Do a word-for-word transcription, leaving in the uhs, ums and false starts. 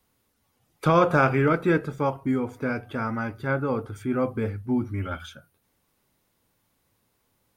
تا تغییراتی اتفاق بیفتد که عملکرد عاطفی را بهبود می‌بخشد.